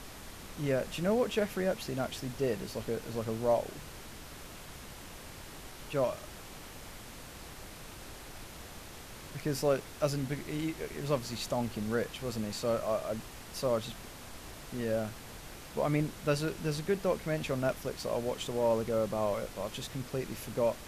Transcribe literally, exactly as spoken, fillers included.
Yeah, do you know what Jeffrey Epstein actually did as like a as like a role? Do you know, because like as in he, he was obviously stonking rich, wasn't he? So I, I so I just yeah. But I mean, there's a there's a good documentary on Netflix that I watched a while ago about it, but I've just completely forgot